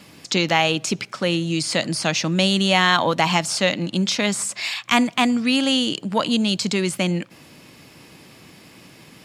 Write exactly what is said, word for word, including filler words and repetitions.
Do they typically use certain social media, or they have certain interests? And and really what you need to do is then